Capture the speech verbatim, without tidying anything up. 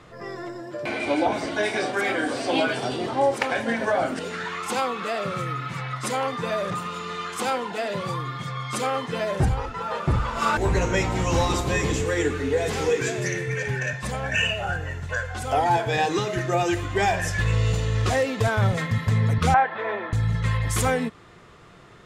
The Las Vegas Raiders select Henry Ruggs. Someday, someday, someday, someday. We're gonna make you a Las Vegas Raider. Congratulations. All right, man. Love you, brother. Congrats. Lay down. I got this. Sunday.